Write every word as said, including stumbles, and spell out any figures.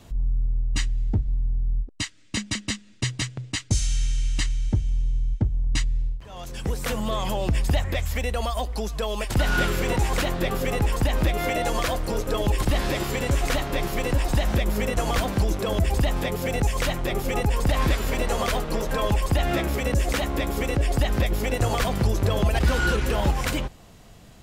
What's in my home? Snapback fitted on my uncle's dome. Snapback fitted, snapback fitted, snapback fitted on my uncle's dome. Snapback fitted, snapback fitted, snapback fitted on my uncle's dome. Snapback fitted, snapback fitted, snapback fitted on my uncle's dome. Snapback fitted, snapback fitted, snapback fitted on my uncle's dome. And I go to the dome.